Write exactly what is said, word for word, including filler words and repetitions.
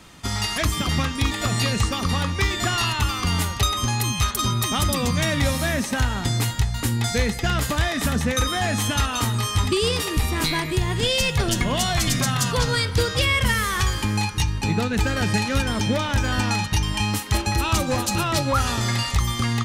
Esas palmitas y esas palmitas. Vamos, don Helio Mesa. Destapa esa cerveza. Bien zapateaditos. Oiga. Como en tu tierra. ¿Y dónde está la señora Juana? Agua, agua.